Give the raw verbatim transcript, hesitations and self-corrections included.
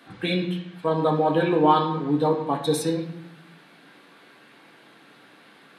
print from the model one without purchasing.